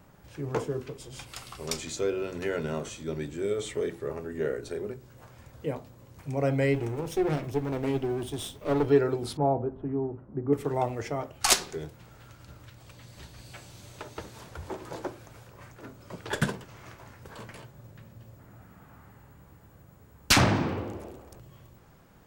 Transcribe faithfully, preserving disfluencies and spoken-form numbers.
See where Sarah puts us. Well, when she sighted in here now, she's going to be just right for one hundred yards. Hey, buddy? Yeah. And what I may do, we'll see what happens. And what I may do is just elevate her a little small bit so you'll be good for a longer shot. Okay.